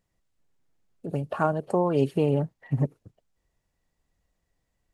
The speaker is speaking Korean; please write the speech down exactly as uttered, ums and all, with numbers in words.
네, 다음에 또 얘기해요.